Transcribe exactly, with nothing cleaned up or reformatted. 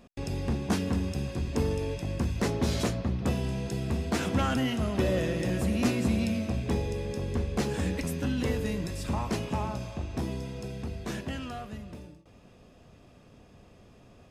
Running away is easy. It's the living that's hard, hard, and loving you.